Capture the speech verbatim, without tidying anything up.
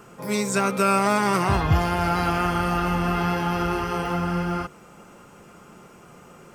Risada.